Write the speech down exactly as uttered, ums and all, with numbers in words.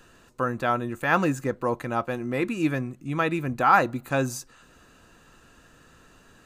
burnt down and your families get broken up, and maybe even you might even die because